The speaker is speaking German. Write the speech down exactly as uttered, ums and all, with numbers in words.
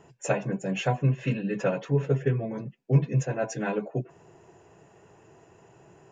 zeichnet sein Schaffen viele Literaturverfilmungen und internationale Koproduktionen